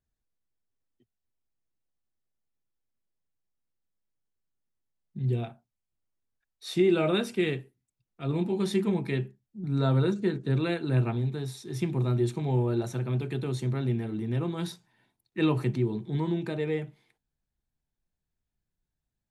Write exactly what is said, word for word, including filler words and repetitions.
Ya. Sí, la verdad es que algo un poco así como que, la verdad es que el tener la, la herramienta es, es importante y es como el acercamiento que yo tengo siempre al dinero. El dinero no es el objetivo. Uno nunca debe